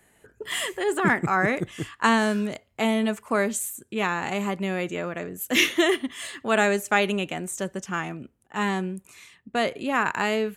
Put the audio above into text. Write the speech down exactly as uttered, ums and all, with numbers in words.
Those aren't art. Um, and of course, yeah, I had no idea what I was what I was fighting against at the time. Um, but yeah, I've